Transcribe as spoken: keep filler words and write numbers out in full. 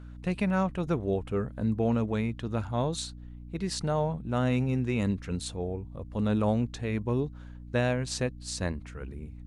Taken out of the water and borne away to the house, it is now lying in the entrance hall upon a long table there set centrally.